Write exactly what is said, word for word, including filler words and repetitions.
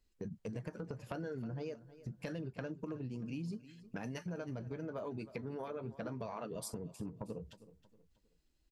الدكاترة بتتفنن إن هي تتكلم الكلام كله بالإنجليزي، مع إن إحنا لما كبرنا بقوا بيتكلموا أغلب الكلام بالعربي أصلا في المحاضرات.